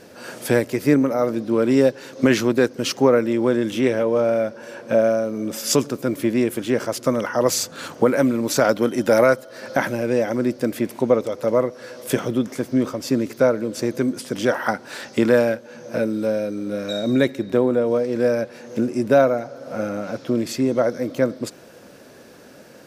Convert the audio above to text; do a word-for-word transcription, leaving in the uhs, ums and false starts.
فيها كثير من الأراضي الدولية، مجهودات مشكورة لولي الجهة والسلطة التنفيذية في الجهة، خاصة الحرس والأمن المساعد والإدارات. احنا هذه عملية تنفيذ كبرى تعتبر في حدود ثلاثمئة وخمسين هكتار، اليوم سيتم استرجاعها إلى أملاك الدولة وإلى الإدارة التونسية بعد أن كانت